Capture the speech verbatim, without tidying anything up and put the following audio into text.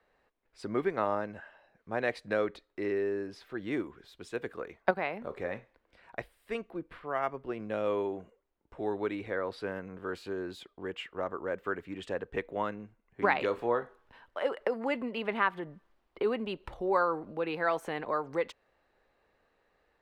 So moving on, my next note is for you specifically. Okay. Okay. I think we probably know poor Woody Harrelson versus rich Robert Redford. If you just had to pick one, who right. you'd go for? It, it wouldn't even have to. It wouldn't be poor Woody Harrelson or rich.